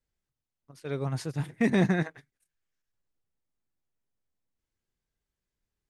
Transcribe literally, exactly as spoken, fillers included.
No se le conoce también.